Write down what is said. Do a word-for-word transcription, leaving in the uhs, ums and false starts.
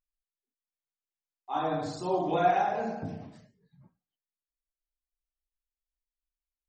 I am so glad